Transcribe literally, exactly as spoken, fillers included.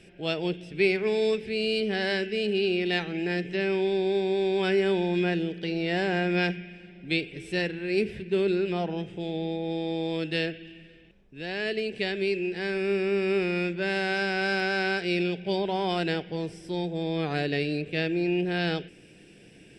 وأتبعوا في هذه لعنة ويوم القيامة بئس الرفد المرفود. ذلك من أنباء القرى نقصه عليك منها